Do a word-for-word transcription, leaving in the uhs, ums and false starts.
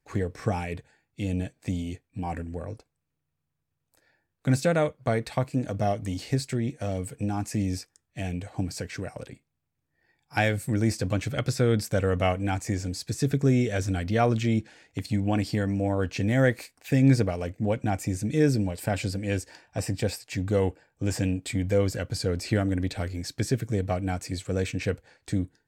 queer pride in the modern world. I'm going to start out by talking about the history of Nazis and homosexuality. I've released a bunch of episodes that are about Nazism specifically as an ideology. If you want to hear more generic things about like what Nazism is and what fascism is, I suggest that you go listen to those episodes. Here I'm going to be talking specifically about Nazis' relationship to